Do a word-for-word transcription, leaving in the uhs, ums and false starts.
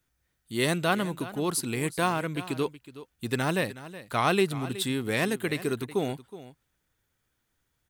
ஏன் தான் நமக்கு கோர்ஸ் லேட்டா ஆரம்பிக்குதோ, இதனால காலேஜ் முடிச்சு வேலை கிடைக்கிறதுக்கும்